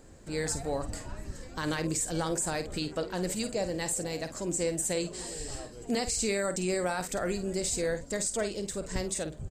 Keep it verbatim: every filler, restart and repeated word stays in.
years of work, and I'm alongside people, and if you get an S N A that comes in, say, next year or the year after or even this year, they're straight into a pension.